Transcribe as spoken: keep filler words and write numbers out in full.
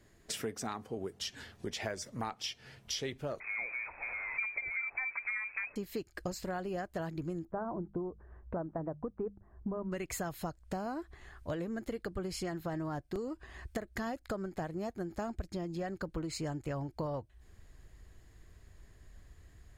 for example, which which has much cheaper. Scientific Australia telah diminta untuk dalam tanda kutip memeriksa fakta oleh Menteri Kepolisian Vanuatu terkait komentarnya tentang perjanjian kepolisian Tiongkok.